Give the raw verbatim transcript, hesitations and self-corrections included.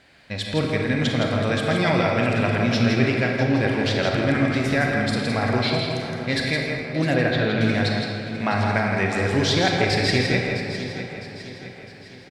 Es porque tenemos que hablar tanto de España o al menos de la península ibérica como de Rusia. La primera noticia en este tema ruso es que una de las aerolíneas más grandes de Rusia, ese siete,